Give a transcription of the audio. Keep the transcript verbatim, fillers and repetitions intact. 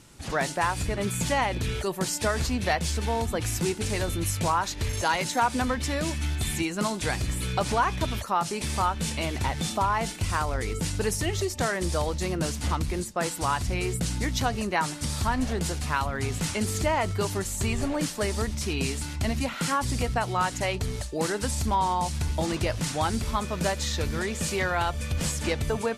breadbasket. Instead, go for starchy vegetables like sweet potatoes and squash. Diet trap number two, seasonal drinks. A black cup of coffee clocks in at five calories. But as soon as you start indulging in those pumpkin spice lattes, you're chugging down hundreds of calories. Instead, go for seasonally flavored teas. And if you have to get that latte, order the small. Only get one pump of that sugary syrup. Skip the whipped